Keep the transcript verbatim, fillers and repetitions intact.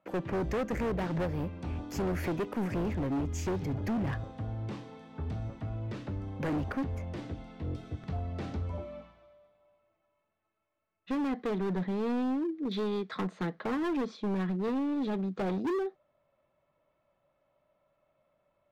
Propos d'Audrey Barberet qui nous fait découvrir le métier de doula. Bonne écoute. Je m'appelle Audrey, j'ai trente-cinq ans, je suis mariée, j'habite à Lille.